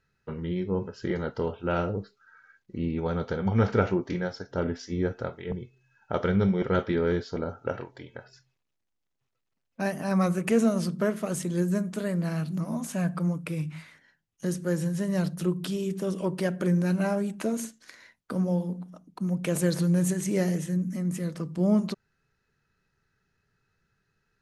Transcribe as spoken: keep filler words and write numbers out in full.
conmigo, me siguen a todos lados y bueno, tenemos nuestras rutinas establecidas también y aprenden muy rápido eso, las, las rutinas. A- Además de que son súper fáciles de entrenar, ¿no? O sea, como que les puedes enseñar truquitos o que aprendan hábitos, como, como que hacer sus necesidades en, en cierto punto.